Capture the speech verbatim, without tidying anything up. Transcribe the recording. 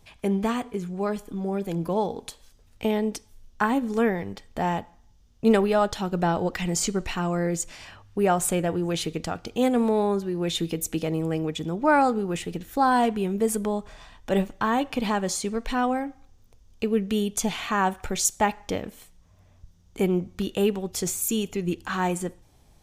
And that is worth more than gold. And I've learned that, you know, we all talk about what kind of superpowers. We all say that we wish we could talk to animals. We wish we could speak any language in the world. We wish we could fly, be invisible. But if I could have a superpower, it would be to have perspective and be able to see through the eyes of